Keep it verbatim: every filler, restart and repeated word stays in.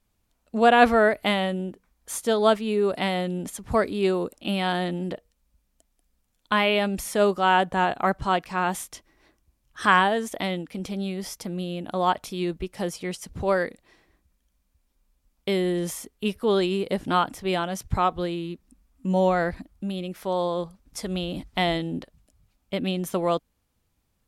whatever and still love you and support you. And I am so glad that our podcast has and continues to mean a lot to you, because your support is equally, if not, to be honest, probably more meaningful to me, and it means the world.